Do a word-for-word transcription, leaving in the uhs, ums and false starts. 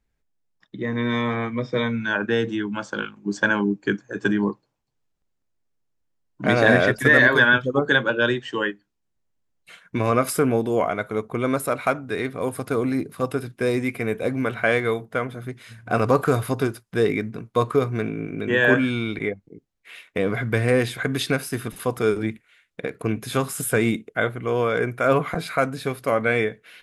يعني أنا مثلا إعدادي ومثلا وثانوي وكده الحتة دي برضه. مش أنا مش انا تصدق ابتدائي قوي، ممكن يعني أنا اكون مش ممكن شبه. أبقى غريب شوية. ما هو نفس الموضوع، انا كل كل ما اسال حد ايه في اول فتره يقول لي فتره ابتدائي دي كانت اجمل حاجه وبتاع مش عارف ايه. انا بكره فتره ابتدائي جدا، بكره من من ياه. كل يعني. يعني ما بحبهاش، ما بحبش نفسي في الفتره دي. كنت شخص سيء، عارف اللي هو انت اوحش حد شفته عينيا.